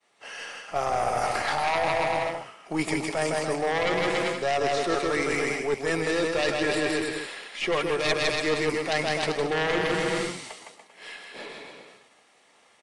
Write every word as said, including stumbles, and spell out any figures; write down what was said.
Uh, how we can thank the Lord, that is certainly within this. I just shortened it up to give him thanks to the Lord.